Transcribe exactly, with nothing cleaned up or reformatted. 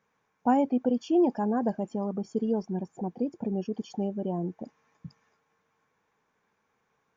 По этой причине Канада хотела бы серьезно рассмотреть промежуточные варианты.